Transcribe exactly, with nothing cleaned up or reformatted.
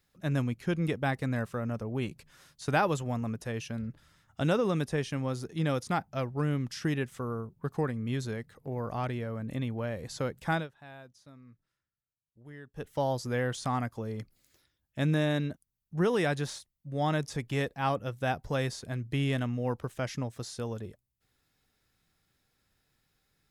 and then we couldn't get back in there for another week. So that was one limitation. Another limitation was, you know, it's not a room treated for recording music or audio in any way. So it kind of had some weird pitfalls there sonically. And then really I just wanted to get out of that place and be in a more professional facility.